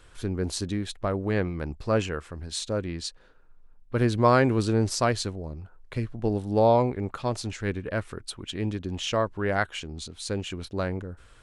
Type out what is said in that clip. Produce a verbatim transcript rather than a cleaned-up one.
and been seduced by whim and pleasure from his studies, but his mind was an incisive one, capable of long and concentrated efforts which ended in sharp reactions of sensuous languor.